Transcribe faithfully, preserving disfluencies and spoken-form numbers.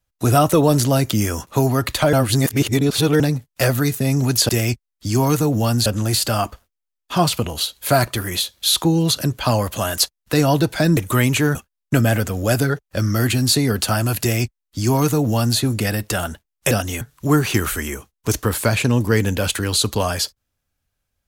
Without the ones like you, who work tirelessly at learning, everything would say, you're the ones that suddenly stop. Hospitals, factories, schools, and power plants, they all depend on Grainger. No matter the weather, emergency, or time of day, you're the ones who get it done. And on you, we're here for you with professional-grade industrial supplies.